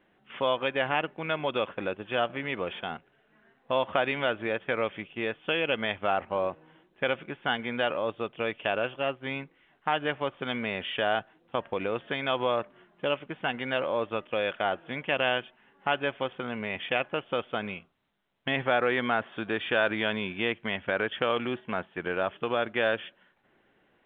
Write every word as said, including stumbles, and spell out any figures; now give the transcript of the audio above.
فاقد هر گونه مداخلات جوی می باشند. آخرین وضعیت ترافیکی سایر محورها: ترافیک سنگین در آزادراه کرج قزوین حد فاصله مهرشهر تا پل حسین آباد، ترافیک سنگین در آزادراه قزوین کرج حد فاصله مهرشهر تا ساسانی. محورهای مسدود شهریانی یک، محور چالوس مسیر رفت و برگشت